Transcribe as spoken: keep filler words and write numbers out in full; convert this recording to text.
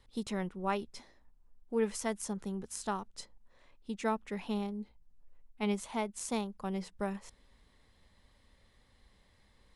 He turned white, would have said something but stopped. He dropped her hand, and his head sank on his breast.